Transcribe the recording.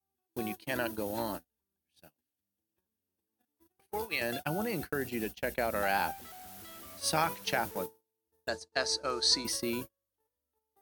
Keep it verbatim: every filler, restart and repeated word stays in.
when you cannot go on yourself. Before we end, I want to encourage you to check out our app, Sock Chaplain. That's S O C C